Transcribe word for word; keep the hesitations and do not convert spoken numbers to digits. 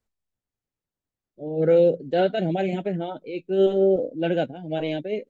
और ज्यादातर हमारे यहाँ पे, हाँ, एक लड़का था हमारे यहाँ पे,